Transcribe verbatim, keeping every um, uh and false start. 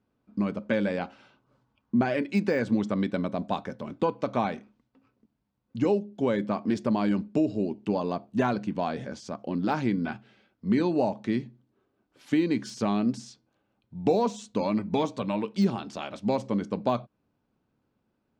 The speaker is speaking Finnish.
noita pelejä. Mä en itse edes muista, miten mä tämän paketoin. Totta kai joukkueita, mistä mä aion puhua tuolla jälkivaiheessa, on lähinnä Milwaukee, Phoenix Suns, Boston. Boston on ollut ihan sairas. Bostonista on pakko.